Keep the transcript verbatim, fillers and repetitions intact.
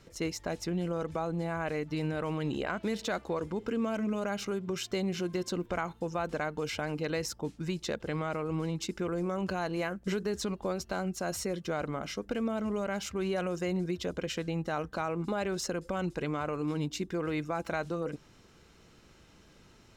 stațiunilor balneare din România, Mircea Corbu, primarul orașului Bușteni, județul Prahova, Dragoș Angelescu, viceprimarul municipiului Mangalia, județul Constanța, Sergiu Armașu, primarul orașului Ialoveni, vicepreședinte al Calm, Marius Răpan, primarul municipiului Vatra Dorni.